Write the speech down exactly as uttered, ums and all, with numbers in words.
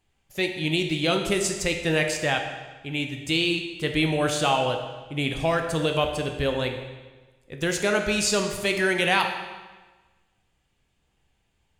I think you need the young kids to take the next step. You need the D to be more solid. You need Hart to live up to the billing. There's going to be some figuring it out.